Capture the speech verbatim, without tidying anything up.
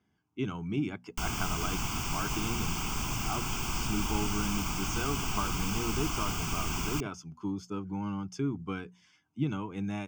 you know, me, I, I kind of like marketing, and I'll snoop over in the, the sales department and hear what they're talking about, because they got some cool stuff going on too. But, you know, in that